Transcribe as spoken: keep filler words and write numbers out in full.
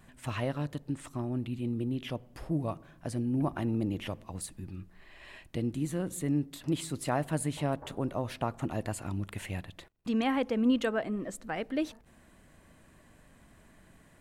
verheirateten Frauen, die den Minijob pur, also nur einen Minijob ausüben. Denn diese sind nicht sozialversichert und auch stark von Altersarmut gefährdet. Die Mehrheit der MinijobberInnen ist weiblich.